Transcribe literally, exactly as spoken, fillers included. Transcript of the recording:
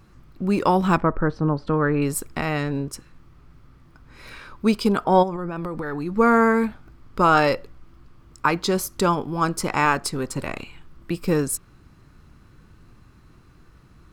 we all have our personal stories, and we can all remember where we were, but I just don't want to add to it today because